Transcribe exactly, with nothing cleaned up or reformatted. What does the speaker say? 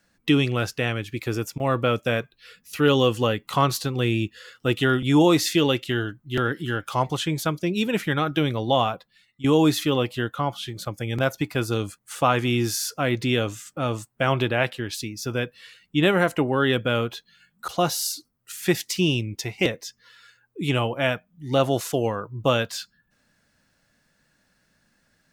doing less damage, because it's more about that thrill of like constantly like you're you always feel like you're you're you're accomplishing something, even if you're not doing a lot. You always feel like you're accomplishing something, and that's because of five E's idea of of bounded accuracy, so that you never have to worry about plus fifteen to hit, you know, at level four, but